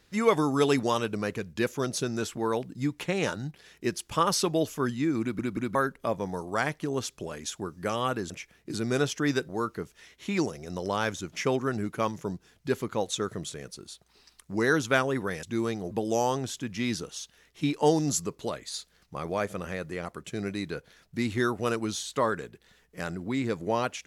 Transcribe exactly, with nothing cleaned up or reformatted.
If you ever really wanted to make a difference in this world, you can. It's possible for you to be part of a miraculous place where God is, is a ministry that work of healing in the lives of children who come from difficult circumstances. Where's Valley Ranch doing belongs to Jesus. He owns the place. My wife and I had the opportunity to be here when it was started, and we have watched